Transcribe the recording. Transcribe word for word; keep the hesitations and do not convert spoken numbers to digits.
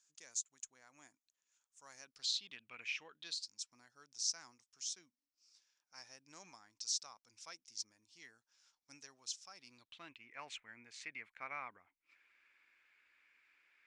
guessed which way I went, for I had proceeded but a short distance when I heard the sound of pursuit. I had no mind to stop and fight these men here, when there was fighting aplenty elsewhere in the city of Cadabra.